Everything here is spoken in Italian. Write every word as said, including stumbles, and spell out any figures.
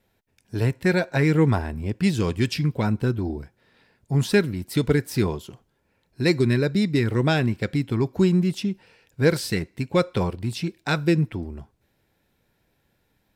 Lettera ai Romani, episodio cinquantadue. Un servizio prezioso. Leggo nella Bibbia in Romani capitolo quindici, versetti quattordici a ventuno.